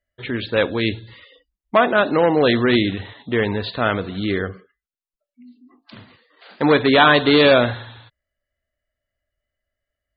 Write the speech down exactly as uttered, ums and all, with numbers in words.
scriptures that we might not normally read during this time of the year. And with the idea